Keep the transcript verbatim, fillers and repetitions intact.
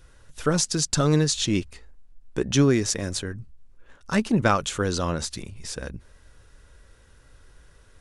thrust his tongue in his cheek, but Julius answered, "I can vouch for his honesty," he said.